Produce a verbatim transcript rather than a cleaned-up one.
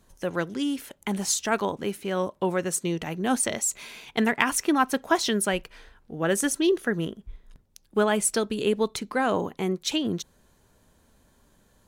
the relief and the struggle they feel over this new diagnosis. And they're asking lots of questions like, what does this mean for me? Will I still be able to grow and change?